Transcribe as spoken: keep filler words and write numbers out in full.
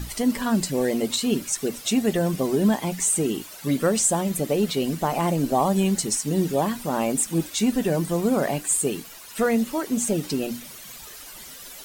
and contour in the cheeks with Juvederm Voluma X C. Reverse signs of aging by adding volume to smooth laugh lines with Juvederm Volure X C. For important safety and